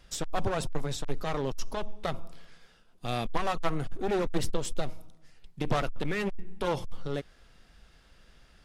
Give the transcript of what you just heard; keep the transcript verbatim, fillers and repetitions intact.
Se on apulaisprofessori Carlos Cotta Malagan yliopistosta, Dipartimento